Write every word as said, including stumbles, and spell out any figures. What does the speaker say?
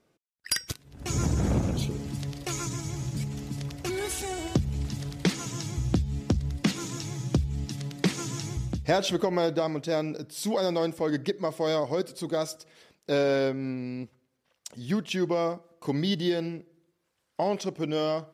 Herzlich willkommen, meine Damen und Herren, zu einer neuen Folge Gib mal Feuer. Heute zu Gast ähm, YouTuber, Comedian, Entrepreneur,